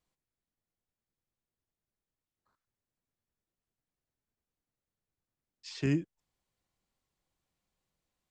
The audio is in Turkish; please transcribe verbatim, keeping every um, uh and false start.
Şey